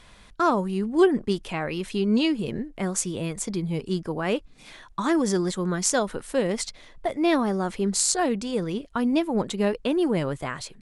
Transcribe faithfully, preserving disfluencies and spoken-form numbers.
"Oh, you wouldn't be, Carrie, if you knew him," Elsie answered in her eager way. "I was a little myself at first, but now I love him so dearly I never want to go anywhere without him."